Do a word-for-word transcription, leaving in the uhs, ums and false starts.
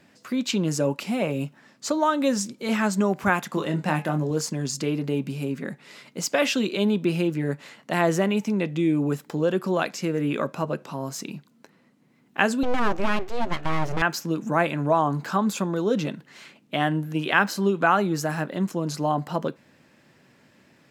Preaching is okay, so long as it has no practical impact on the listener's day-to-day behavior, especially any behavior that has anything to do with political activity or public policy. As we know, the idea that there is an absolute right and wrong comes from religion, and the absolute values that have influenced law and public